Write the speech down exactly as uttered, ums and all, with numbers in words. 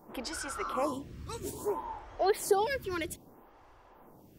You could just use the key. Or saw if you want to.